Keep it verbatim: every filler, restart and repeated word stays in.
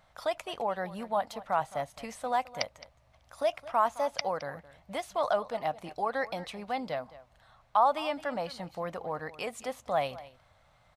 Click the order you want to process to select it. Click Process Order. This will open up the order entry window. All the information for the order is displayed.